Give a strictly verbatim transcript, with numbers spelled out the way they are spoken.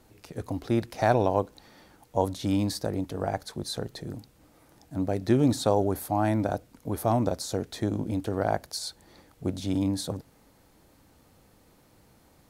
a complete catalog of genes that interacts with S I R two. And by doing so, we find that we found that S I R two interacts with genes of